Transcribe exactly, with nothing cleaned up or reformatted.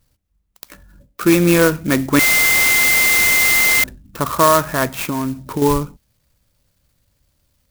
Premier McGuinness said that Takhar had shown poor